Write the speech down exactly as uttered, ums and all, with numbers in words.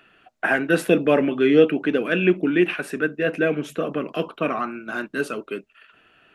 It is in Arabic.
هندسه البرمجيات وكده، وقال لي كليه حاسبات دي هتلاقي مستقبل اكتر عن هندسه وكده.